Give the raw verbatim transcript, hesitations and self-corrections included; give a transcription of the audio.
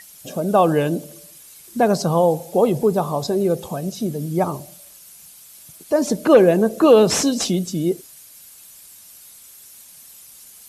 传道人，那个时候国语部就好像一个团契的一样，但是个人呢各司其职。